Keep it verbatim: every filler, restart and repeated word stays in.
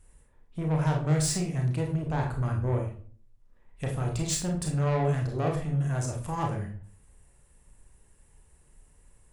He will have mercy and give me back my boy, if I teach them to know and love him as a father.